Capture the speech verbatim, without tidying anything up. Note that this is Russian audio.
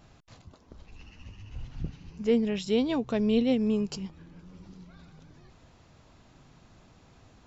день рождения у камелия минки